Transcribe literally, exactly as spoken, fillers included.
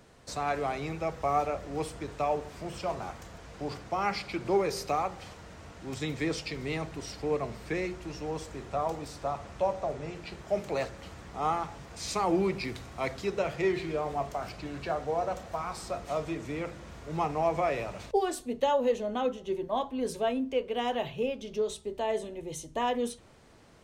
Necessário ainda para o hospital funcionar. Por parte do Estado, os investimentos foram feitos, o hospital está totalmente completo. A saúde aqui da região, a partir de agora, passa a viver uma nova era. O Hospital Regional de Divinópolis vai integrar a rede de hospitais universitários